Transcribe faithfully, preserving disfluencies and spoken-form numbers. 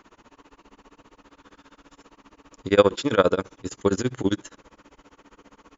Я очень рада. Используй пульт.